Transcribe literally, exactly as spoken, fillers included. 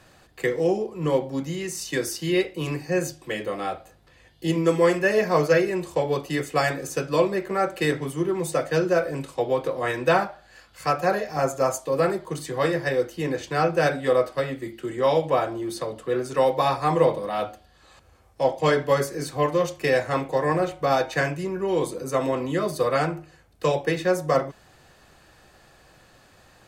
که او نابودی سیاسی این حزب می‌داند. این نماینده حوزه انتخاباتی فلاین استدلال می‌کند که حضور مستقل در انتخابات آینده خطر از دست دادن کرسی‌های حیاتی نشنل در ایالت‌های ویکتوریا و نیو ساوت ولز را به همراه دارد. آقای بایس اظهار داشت که همکارانش به چندین روز زمان نیاز دارند تا پیش از برگزاری